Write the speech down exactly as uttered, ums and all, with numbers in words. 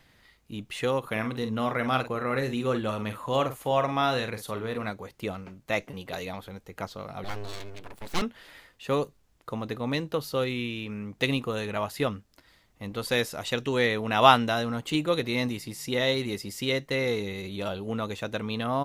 Y yo generalmente no remarco errores, digo la mejor forma de resolver una cuestión técnica, digamos, en este caso, hablando de mi profesión. Yo, como te comento, soy técnico de grabación. Entonces, ayer tuve una banda de unos chicos que tienen dieciséis, diecisiete y alguno que ya terminó